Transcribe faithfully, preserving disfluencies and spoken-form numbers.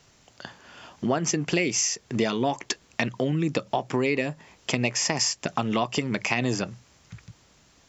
Once in place, they are locked and only the operator can access the unlocking mechanism.